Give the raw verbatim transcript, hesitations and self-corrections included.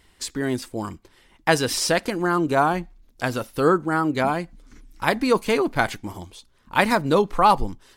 experience for him. As a second round guy, as a third round guy, I'd be okay with Patrick Mahomes. I'd have no problem